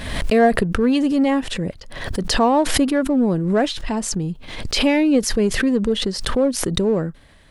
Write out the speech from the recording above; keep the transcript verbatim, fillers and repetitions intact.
Ere I could breathe again after it, the tall figure of a woman rushed past me, tearing its way through the bushes towards the door.